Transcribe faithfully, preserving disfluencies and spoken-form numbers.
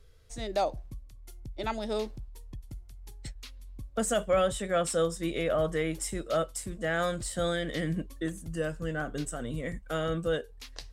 though. And I'm with who? What's up, bro? It's your girl Sills V A all day, two up, two down, chilling, and it's definitely not been sunny here. Um, but